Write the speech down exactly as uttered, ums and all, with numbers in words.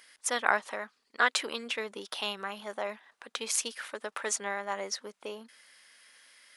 said Arthur. Not to injure thee came I hither, but to seek for the prisoner that is with thee.